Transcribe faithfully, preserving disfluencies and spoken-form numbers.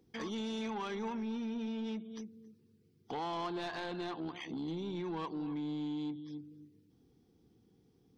يحيي ويميت قال أنا أحيي وأميت